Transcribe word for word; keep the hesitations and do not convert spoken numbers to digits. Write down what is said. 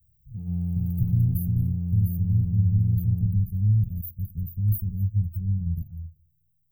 زمانی است از داشتن صدا محروم مانده‌اند.